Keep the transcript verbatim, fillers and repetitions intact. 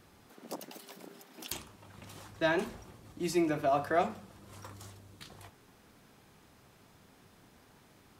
Then, using the Velcro,